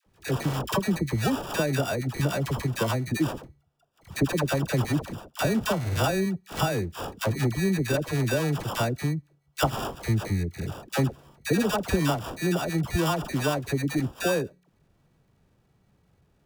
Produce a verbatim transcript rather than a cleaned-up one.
Der kognitive Bewusstsein der Eigentümer einfach den vorhanden ist. Zitter kein kein Wissen. Einfach rein falsch. Als Energien, Bewertungen, Währungszeiten, das funktioniert nicht. Und wenn du das aktuell machst, wenn du eine Agentur hast, die sagt, wir sind voll